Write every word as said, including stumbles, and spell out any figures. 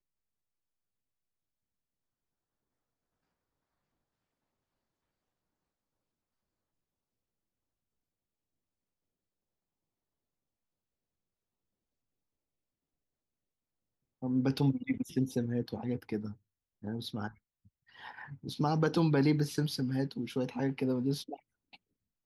باتون باليه بالسمسمهات وحاجات كده. يعني بسمع بسمع باتون باليه بالسمسمهات وشوية حاجات كده بدوس.